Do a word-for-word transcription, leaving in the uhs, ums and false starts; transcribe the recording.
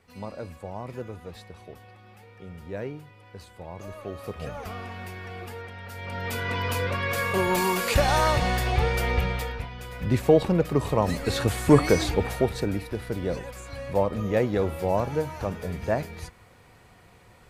maar 'n waardebewuste God. En jy is waardevol vir hom. Die volgende program is gefokus op God se liefde vir jou, waarin jy jou waarde kan ontdek